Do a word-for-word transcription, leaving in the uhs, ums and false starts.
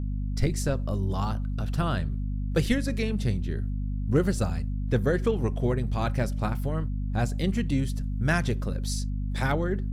takes up a lot of time. But here's a game changer. Riverside, the virtual recording podcast platform, has introduced Magic Clips, powered